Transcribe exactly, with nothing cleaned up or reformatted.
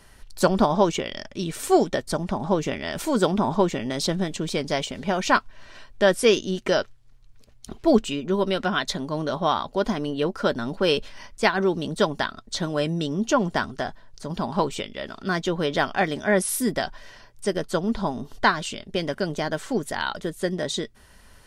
总统候选人，以副的总统候选人、副总统候选人的身份出现在选票上的这一个布局，如果没有办法成功的话，郭台铭有可能会加入民众党，成为民众党的总统候选人，那就会让二零二四的这个总统大选变得更加的复杂，就真的是